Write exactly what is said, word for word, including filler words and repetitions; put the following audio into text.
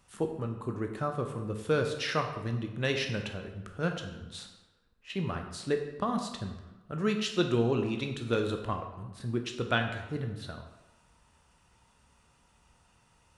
Footman could recover from the first shock of indignation at her impertinence, she might slip past him and reach the door leading to those apartments in which the banker hid himself.